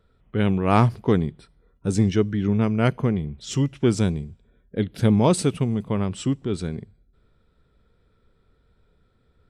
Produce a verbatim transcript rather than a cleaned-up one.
بهم رحم کنید، از اینجا بیرونم نکنین، سوت بزنین، التماستون میکنم سوت بزنین.